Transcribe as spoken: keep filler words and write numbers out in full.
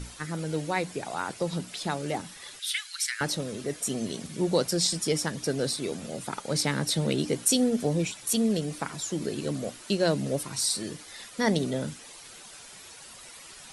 他们的外表啊都很漂亮，所以我想要成为一个精灵。如果这世界上真的是有魔法，我想要成为一个精我会精灵法术的一个魔一个魔法师。那你呢？